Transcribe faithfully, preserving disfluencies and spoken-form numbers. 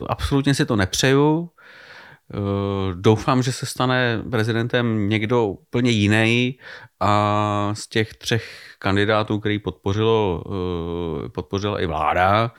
absolutně si to nepřeju. Doufám, že se stane prezidentem někdo úplně jiný a z těch třech kandidátů, který podpořilo, podpořila i vláda,